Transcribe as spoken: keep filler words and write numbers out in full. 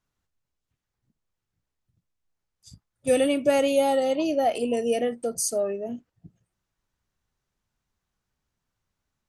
Yo le limpiaría la herida y le diera el toxoide.